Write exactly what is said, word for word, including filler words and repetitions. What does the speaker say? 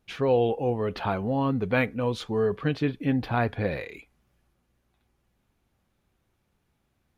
control over Taiwan. The banknotes were printed in Taipei.